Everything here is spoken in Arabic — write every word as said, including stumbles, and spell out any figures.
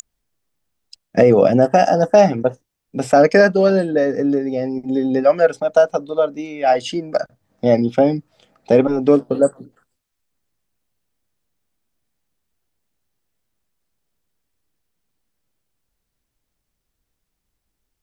ايوه انا فا... انا فاهم، بس بس على كده الدول اللي, اللي يعني اللي العمله الرسميه بتاعتها الدولار دي عايشين بقى، يعني فاهم؟ تقريبا الدول كلها بت-